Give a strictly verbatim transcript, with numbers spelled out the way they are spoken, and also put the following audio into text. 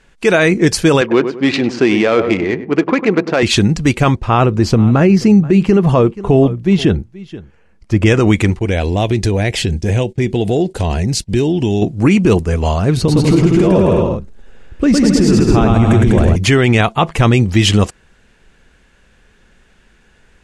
G'day, it's Phil Edwards, Vision C E O here, with a quick invitation to become part of this amazing beacon of hope called Vision. Together we can put our love into action to help people of all kinds build or rebuild their lives on the truth of God. Please consider the part you can play during our upcoming Vision of